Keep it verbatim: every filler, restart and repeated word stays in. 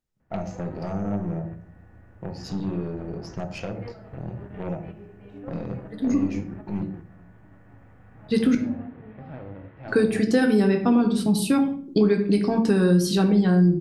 Instagram, aussi euh, Snapchat, euh, voilà. Euh, J'ai toujours, et je- oui. j'ai toujours que Twitter, il y avait pas mal de censure, où le- les comptes, euh, si jamais il y a un